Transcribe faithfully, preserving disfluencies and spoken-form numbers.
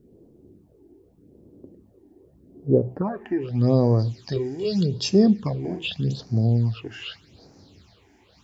Я так и знала, ты мне ничем помочь не сможешь.